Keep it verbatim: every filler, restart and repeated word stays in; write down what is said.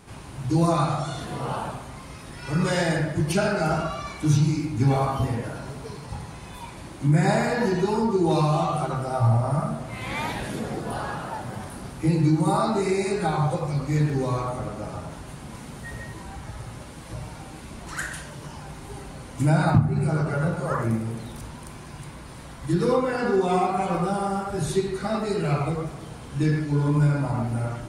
दुआ। और मैं पूछागा तुसी जवाब देना। मैं जो दुआ करता हाँ हिंदुआ दे रब अगे दुआ करता। मैं अपनी गल करना थोड़ी जो मैं दुआ करदा तो सिखा के रब दे कोलों मैं मांगदा